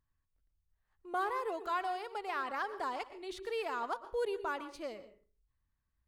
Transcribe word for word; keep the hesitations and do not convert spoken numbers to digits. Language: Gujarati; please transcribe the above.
મારા રોકાણોએ મને આરામદાયક નિષ્ક્રિય આવક પૂરી પાડી છે.